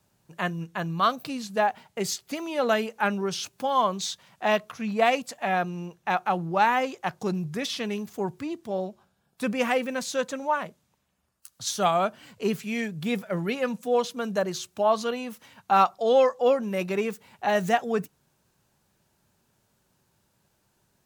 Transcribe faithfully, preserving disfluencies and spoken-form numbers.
and, and monkeys that stimulate and response uh, create um, a, a way, a conditioning for people to behave in a certain way. So if you give a reinforcement that is positive uh, or, or negative, uh, that would